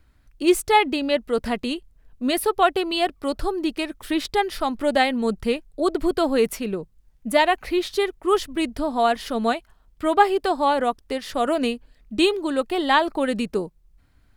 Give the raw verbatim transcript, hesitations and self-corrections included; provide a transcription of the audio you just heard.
Easter ডিমের প্রথাটি মেসোপটেমিয়ার প্রথম দিকের খ্রিস্টান সম্প্রদায়ের মধ্যে উদ্ভূত হয়েছিল, যারা খ্রিষ্টের ক্রুশবিদ্ধ হওয়ার সময় প্রবাহিত হওয়া রক্তের স্মরণে ডিমগুলোকে লাল করে দিত।